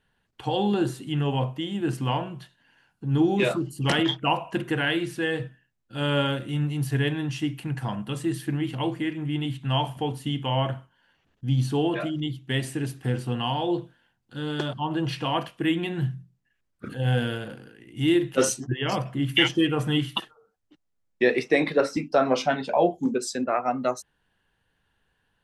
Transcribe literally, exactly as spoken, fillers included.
tolles, innovatives Land nur so Ja, zwei Blattergreise äh, in, ins Rennen schicken kann. Das ist für mich auch irgendwie nicht nachvollziehbar, wieso die ja, nicht besseres Personal äh, an den Start bringen. Äh, irgend, das, ja, ich verstehe das nicht. ja, ich denke, das liegt dann wahrscheinlich auch ein bisschen daran, dass